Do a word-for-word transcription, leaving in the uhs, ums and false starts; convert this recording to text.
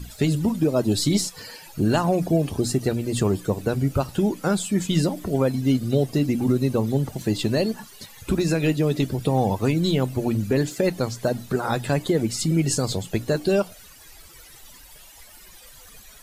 Facebook de Radio six. La rencontre s'est terminée sur le score d'un but partout, insuffisant pour valider une montée des Boulonnais dans le monde professionnel. Tous les ingrédients étaient pourtant réunis hein, pour une belle fête, un stade plein à craquer avec six mille cinq cents spectateurs.